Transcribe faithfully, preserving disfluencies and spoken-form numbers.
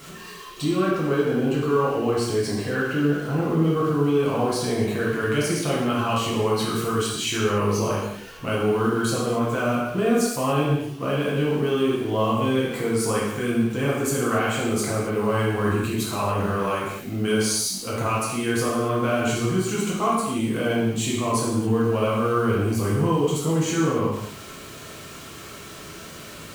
Do you like the way the ninja girl always stays in character? I don't remember her really always staying in character. I guess he's talking about how she always refers to Shiro as like, my lord or something like that. I mean, it's fine. I, I don't really love it because like they, they have this interaction that's kind of in a way where he keeps calling her like Miss Akatsuki or something like that. And she's like, it's just Akatsuki. And she calls him Lord whatever. And he's like, oh, just call me Shiro.